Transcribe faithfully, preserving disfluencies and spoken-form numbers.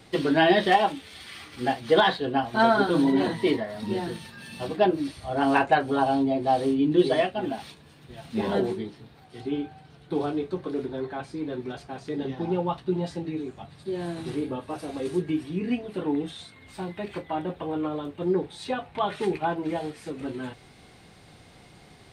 Sebenarnya saya nggak jelas karena oh, itu mengerti ya. saya. Ya. Gitu. Tapi kan orang latar belakangnya dari Hindu ya. saya kan nggak ya. tahu ya. gitu. Jadi Tuhan itu penuh dengan kasih dan belas kasih dan ya. punya waktunya sendiri, Pak. Ya. Jadi Bapak sama Ibu digiring terus sampai kepada pengenalan penuh siapa Tuhan yang sebenarnya.